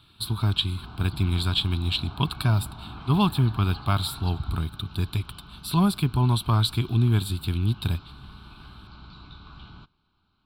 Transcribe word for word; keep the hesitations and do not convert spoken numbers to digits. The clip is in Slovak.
Poslucháči, predtým než začneme dnešný podcast, dovolte mi povedať pár slov k projektu Detect Slovenskej poľnohospodárskej univerzite v Nitre.